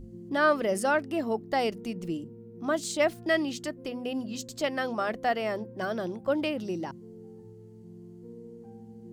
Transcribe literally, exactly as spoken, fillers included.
ನಾವ್ ರೆಸಾರ್ಟ್‌ಗೆ ಹೋಗ್ತಾ ಇರ್ತಿದ್ವಿ ಮತ್ ಶೆಫ್ ನನ್ ಇಷ್ಟದ್ ತಿಂಡಿನ್ ಇಷ್ಟ್ ಚೆನ್ನಾಗ್ ಮಾಡ್ತಾರೆ ಅಂತ ನಾನ್ ಅನ್ಕೊಂಡೇ ಇರ್ಲಿಲ್ಲ.